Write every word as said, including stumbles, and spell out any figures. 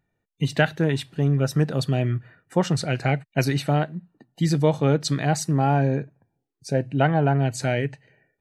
Ich dachte, ich bringe was mit aus meinem Forschungsalltag. Also ich war diese Woche zum ersten Mal seit langer, langer Zeit